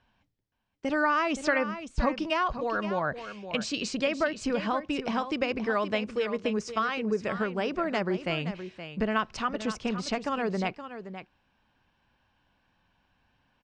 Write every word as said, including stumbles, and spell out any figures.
that her eyes that started, her eyes started poking out poking more and more. more, and, more. and she she gave and birth she, to a healthy, to healthy baby girl. Healthy Thankfully, baby everything was fine with her labor and everything. But an optometrist came to check on her the next.